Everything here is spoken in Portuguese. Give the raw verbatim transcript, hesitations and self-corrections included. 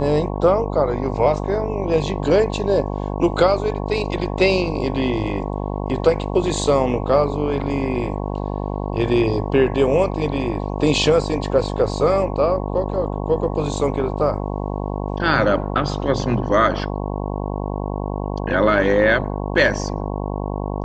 É, então, cara, e o Vasco é, um, é gigante, né? No caso, ele tem, ele tem, ele, ele tá em que posição? No caso, ele, ele perdeu ontem, ele tem chance de classificação, tal. Qual que é, qual que é a posição que ele tá? Cara, a situação do Vasco, ela é péssima.